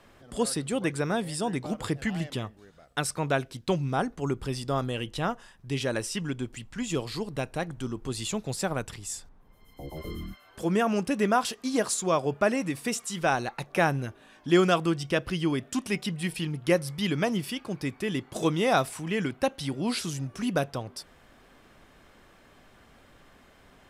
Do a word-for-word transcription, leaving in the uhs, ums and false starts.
Procédure d'examen visant des groupes républicains. Un scandale qui tombe mal pour le président américain, déjà la cible depuis plusieurs jours d'attaques de l'opposition conservatrice. Première montée des marches hier soir au Palais des Festivals à Cannes. Leonardo DiCaprio et toute l'équipe du film Gatsby le Magnifique ont été les premiers à fouler le tapis rouge sous une pluie battante.